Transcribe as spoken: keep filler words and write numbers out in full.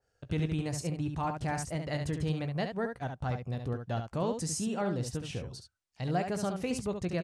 Pilipinas Indie Podcast and Entertainment Network at pipe network dot co to see our list of shows. And like us on Facebook to get